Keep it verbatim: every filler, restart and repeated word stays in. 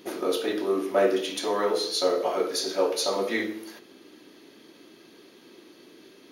for those people who've made the tutorials, so I hope this has helped some of you.